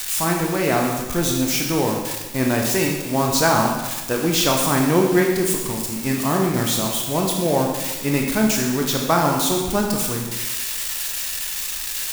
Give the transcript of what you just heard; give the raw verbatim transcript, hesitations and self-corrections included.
find a way out of the prison of Shador, and I think, once out, that we shall find no great difficulty in arming ourselves once more in a country which abounds so plentifully